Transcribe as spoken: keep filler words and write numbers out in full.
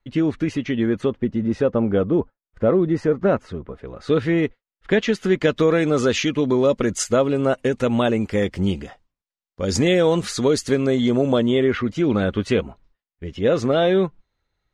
защитил в тысяча девятьсот пятидесятом году вторую диссертацию по философии, в качестве которой на защиту была представлена эта маленькая книга. Позднее он в свойственной ему манере шутил на эту тему. «Ведь я знаю,